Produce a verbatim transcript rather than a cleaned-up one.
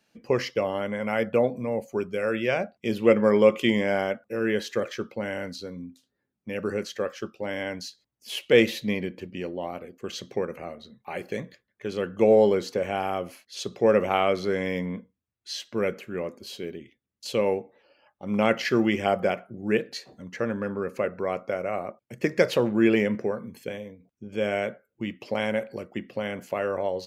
pushed on, and I don't know if we're there yet, is when we're looking at area structure plans and neighborhood structure plans. Space needed to be allotted for supportive housing, I think, because our goal is to have supportive housing spread throughout the city. So I'm not sure we have that writ. I'm trying to remember if I brought that up. I think that's a really important thing, that we plan it like we plan fire halls